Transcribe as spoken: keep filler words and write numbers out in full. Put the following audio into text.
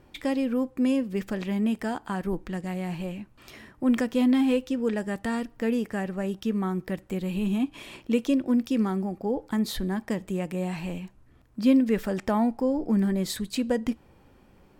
कार्य रूप में विफल रहने का आरोप लगाया है। उनका कहना है कि वो लगातार कड़ी कार्रवाई की मांग करते रहे हैं, लेकिन उनकी मांगों को अनसुना कर दिया गया है। जिन विफलताओं को उन्होंने सूचीबद्ध